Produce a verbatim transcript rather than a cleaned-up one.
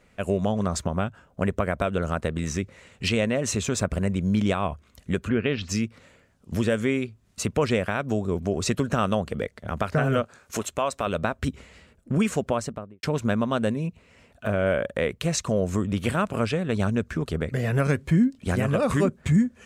au monde en ce moment, on n'est pas capable de le rentabiliser. G N L, c'est sûr, ça prenait des milliards. Le plus riche dit, vous avez, c'est pas gérable, vos, vos, c'est tout le temps non au Québec. En partant, là, faut que tu passes par le bas. Puis oui, il faut passer par des choses, mais à un moment donné, euh, qu'est-ce qu'on veut? Des grands projets, là, il n'y en a plus au Québec. Bien, il y en aurait plus. Il y en, y en aura plus. plus.